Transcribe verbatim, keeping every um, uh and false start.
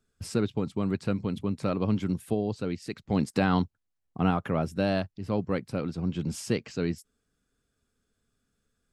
Service points one, return points one, total of one hundred four. So he's six points down on Alcaraz there. His whole break total is one hundred six. So he's